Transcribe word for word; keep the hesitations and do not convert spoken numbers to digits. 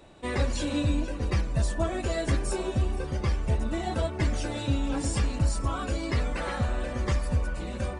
Let's work as a team and live up the dream. I see the smile in your eyes.